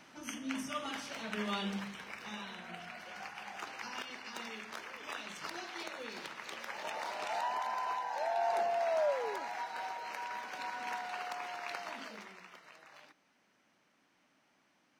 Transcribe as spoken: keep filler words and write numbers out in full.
This means so much to everyone. Um, I, I, yes, how lucky are we?